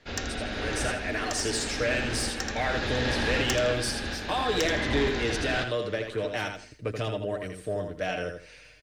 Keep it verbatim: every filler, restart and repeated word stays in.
Spectre Insight analysis, trends, articles, videos. All you have to do is download the BetQL app to become a more informed bettor.